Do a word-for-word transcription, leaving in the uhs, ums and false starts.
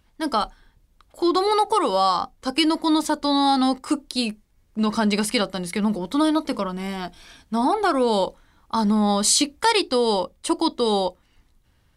なんか子供の頃はタケノコの里のあのクッキーの感じが好きだったんですけど、なんか大人になってからね、なんだろう、あのしっかりとチョコと